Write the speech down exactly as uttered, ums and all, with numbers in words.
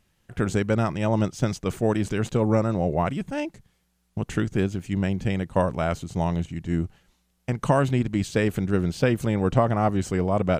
They've been out in the elements since the forties. They're still running. Well, why do you think? Well, truth is, if you maintain a car, it lasts as long as you do. And cars need to be safe and driven safely. And we're talking, obviously, a lot about